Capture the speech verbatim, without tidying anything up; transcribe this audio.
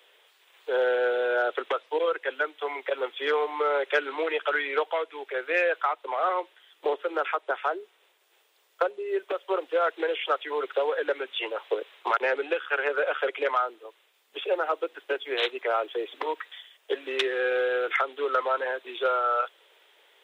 في الباسبور، كلمتهم نكلم فيهم، كلموني قالوا لي رقد وكذا، قعدت معاهم ما وصلنا لحتى حل. قال لي الباسبور نتاعك مانيش نعطيهولك توا الا ما تجينا خويا. معناها من الاخر هذا اخر كلام عندهم. باش انا هبطت التسويه هذيك على الفيسبوك اللي الحمد لله معناها ديجا